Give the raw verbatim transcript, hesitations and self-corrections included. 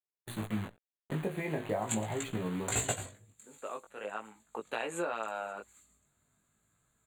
فيه. انت فينك يا عم؟ وحشني والله. انت اكتر يا عم، كنت عايز